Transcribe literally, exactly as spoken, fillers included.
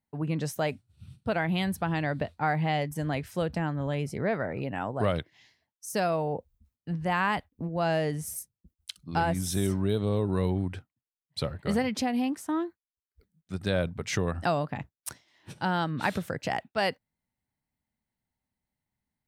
we can just like put our hands behind our our heads and like float down the lazy river, you know? Like, right. So that was Lazy us. River Road. Sorry. Go Is ahead. That a Chet Hanks song? The Dead, but sure. Oh, okay. Um, I prefer Chet, but